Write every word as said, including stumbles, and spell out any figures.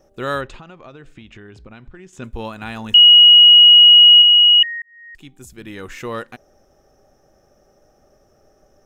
There are a ton of other features, but I'm pretty simple and I only keep this video short.